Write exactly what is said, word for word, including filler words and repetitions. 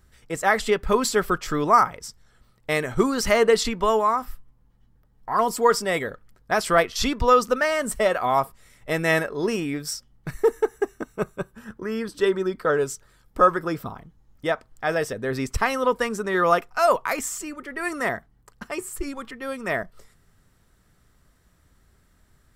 It's actually a poster for True Lies. And whose head does she blow off? Arnold Schwarzenegger. That's right, she blows the man's head off and then leaves leaves Jamie Lee Curtis perfectly fine. Yep, as I said, there's these tiny little things in there you're like, oh, I see what you're doing there. I see what you're doing there.